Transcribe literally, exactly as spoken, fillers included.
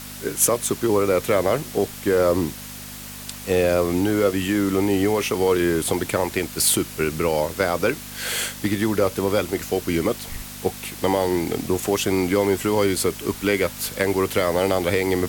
Sats upp i Åre där jag tränar. Och eh, eh, nu över jul och nyår så var det ju som bekant inte superbra väder. Vilket gjorde att det var väldigt mycket folk på gymmet. Och när man då får sin, jag och min fru har ju så ett upplägg att en går och tränar, den andra hänger med